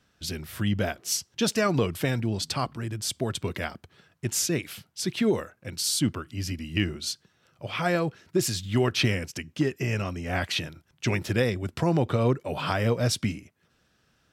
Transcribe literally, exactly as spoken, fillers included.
and free bets. Just download FanDuel's top-rated sportsbook app. It's safe, secure, and super easy to use. Ohio, this is your chance to get in on the action. Join today with promo code Ohio S B.